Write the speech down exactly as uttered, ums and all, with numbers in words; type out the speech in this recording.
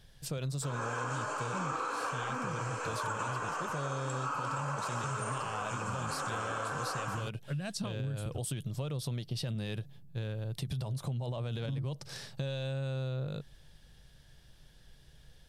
Før en sesong hvor Vite helt over hotelstående spilte for Coltrane, som er vanskelig å se for uh, oss utenfor, og som ikke kjenner uh, typisk dansk håndball da, veldig, veldig godt. Uh,